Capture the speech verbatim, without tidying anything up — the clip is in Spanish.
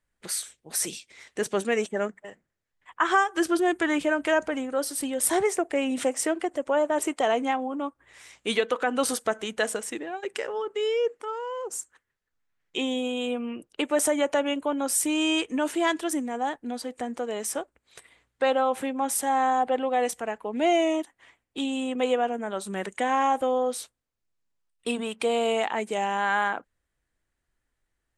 Pues, pues sí. Después me dijeron que, ajá, después me pe- dijeron que era peligroso. Y yo, ¿sabes lo que infección que te puede dar si te araña uno? Y yo tocando sus patitas así de, ¡ay, qué bonitos! Y, y pues allá también conocí, no fui a antros ni nada, no soy tanto de eso, pero fuimos a ver lugares para comer y me llevaron a los mercados y vi que allá